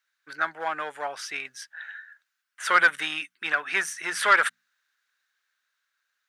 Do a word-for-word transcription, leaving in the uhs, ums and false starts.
was number one overall seeds. Sort of the, you know, his his sort of